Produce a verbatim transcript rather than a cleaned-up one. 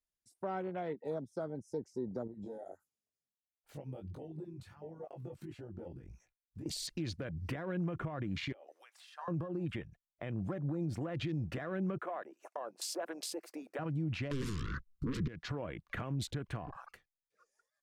It's Friday night, A M seven sixty W J R. From the Golden Tower of the Fisher Building, this is the Darren McCarty Show with Sean Baligian and Red Wings legend Darren McCarty on seven sixty W J R, where Detroit comes to talk.